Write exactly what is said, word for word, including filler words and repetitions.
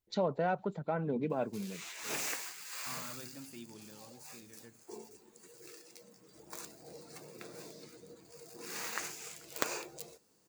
अच्छा होता है, आपको थकान नहीं होगी बाहर घूमने में। हाँ अब एकदम सही बोल रहे हो आप इसके रिलेटेड।